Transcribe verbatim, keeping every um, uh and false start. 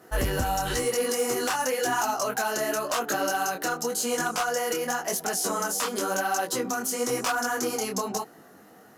Lirili, larila, orcalero, orcala, cappuccina, ballerina, espresso, una signora, cimpanzini, bananini, bonbon.